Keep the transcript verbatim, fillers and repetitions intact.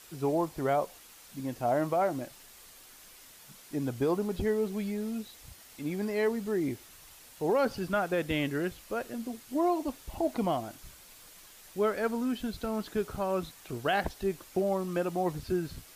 absorbed throughout the entire environment. In the building materials we use, and even the air we breathe. For us, it's not that dangerous, but in the world of Pokemon, where evolution stones could cause drastic form metamorphoses